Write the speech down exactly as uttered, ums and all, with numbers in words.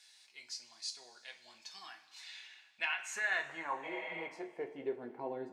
inks in my store at one time. That said, you know, we'll mix it fifty different colors.